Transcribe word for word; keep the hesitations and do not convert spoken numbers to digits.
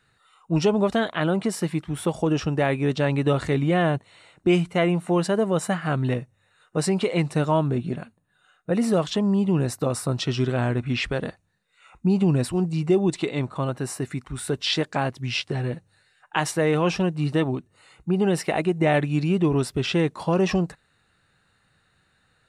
اونجا میگفتن الان که سفیدپوستا خودشون درگیر جنگ داخلی ان، بهترین فرصت واسه حمله، واسه اینکه انتقام بگیرن. ولی زاغچه میدونست داستان چجوری قراره پیش بره. میدونست، اون دیده بود که امکانات سفیدپوستا چقدر بیشتره. اسلحه هاشون رو دیده بود. میدونست که اگه درگیری درست بشه کارشون ت...